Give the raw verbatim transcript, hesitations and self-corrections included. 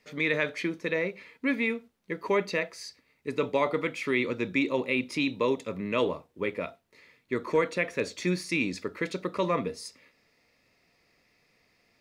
For me to have truth today, review. Your cortex is the bark of a tree, or the B O A T, boat of Noah. Wake up. Your cortex has two C's for Christopher Columbus.